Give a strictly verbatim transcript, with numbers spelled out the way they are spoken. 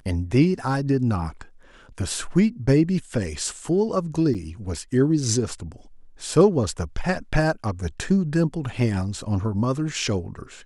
Indeed I did not. The sweet baby face, full of glee, was irresistible. So was the pat-pat of the two dimpled hands on her mother's shoulders.